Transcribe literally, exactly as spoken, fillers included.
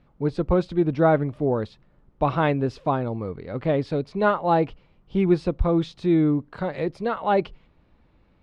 was supposed to be the driving force behind this final movie, okay? So it's not like he was supposed to, it's not like